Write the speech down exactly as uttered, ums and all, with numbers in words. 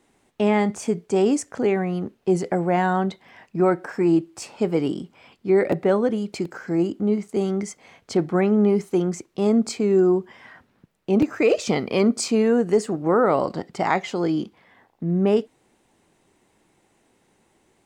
And today's clearing is around your creativity, your ability to create new things, to bring new things into, into creation, into this world, to actually make